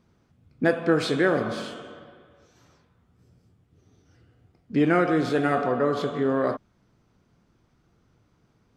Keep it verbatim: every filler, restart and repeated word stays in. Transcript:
not perseverance. You notice, you know, for those of you